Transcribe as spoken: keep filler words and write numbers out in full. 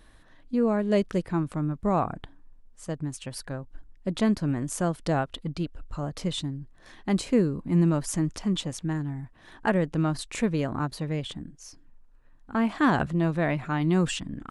"You are lately come from abroad," said Mister Scrope, a gentleman self-dubbed a deep politician, and who, in the most sententious manner, uttered the most trivial observations. "I have no very high notion,